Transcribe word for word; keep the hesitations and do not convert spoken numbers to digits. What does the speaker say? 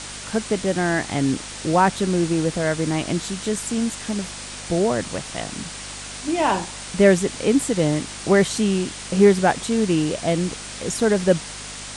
cook the dinner and watch a movie with her every night, and she just seems kind of bored with him. Yeah. There's an incident where she hears about Judy, and sort of the